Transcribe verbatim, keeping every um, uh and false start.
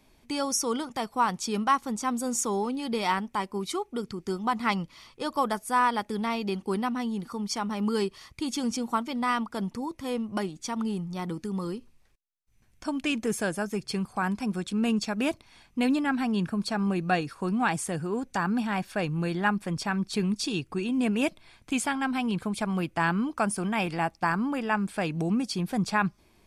Tiêu số lượng tài khoản chiếm ba phần trăm dân số như đề án tái cấu trúc được Thủ tướng ban hành, yêu cầu đặt ra là từ nay đến cuối năm hai nghìn không trăm hai mươi, thị trường chứng khoán Việt Nam cần thu hút thêm bảy trăm nghìn nhà đầu tư mới. Thông tin từ Sở Giao dịch Chứng khoán Thành phố Hồ Chí Minh cho biết, nếu như năm hai nghìn không trăm mười bảy khối ngoại sở hữu tám mươi hai phẩy mười lăm phần trăm chứng chỉ quỹ niêm yết, thì sang năm hai nghìn không trăm mười tám con số này là tám mươi lăm phẩy bốn mươi chín phần trăm.